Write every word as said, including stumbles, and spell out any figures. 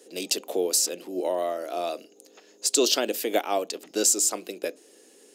nated course and who are um, still trying to figure out if this is something that